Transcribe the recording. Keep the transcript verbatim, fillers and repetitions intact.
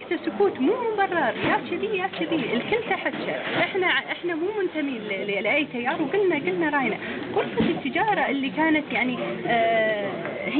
السكوت مو مبرر، يا كذي يا كذي، الكل تحكى. احنا احنا مو منتمين لاي تيار، وقلنا قلنا راينا. غرفة التجارة اللي كانت يعني آه